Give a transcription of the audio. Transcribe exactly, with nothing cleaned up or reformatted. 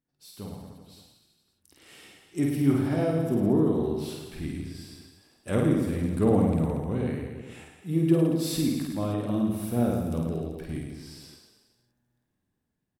storms. If you have the world's peace, everything going your way, you don't seek my unfathomable peace.